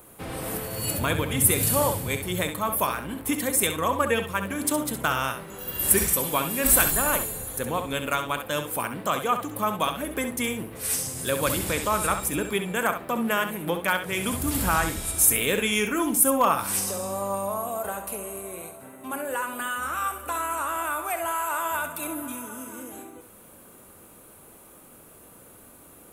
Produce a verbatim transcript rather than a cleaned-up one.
My Body เสียงโชคเวทีแห่งความฝันที่ใช้เสียงร้องมาเดิมพันด้วยโชคชะตาซึ่งสมหวังเงินสั่งได้จะมอบเงินรางวัลเติมฝันต่อยอดทุกความหวังให้เป็นจริงและวันนี้ไปต้อนรับศิลปินระดับตำนานแห่งวงการเพลงลูกทุ่งไทยเสรีรุ่งสว่างจระเข้มันหลั่งน้ำตาเวลากินเหยื่อ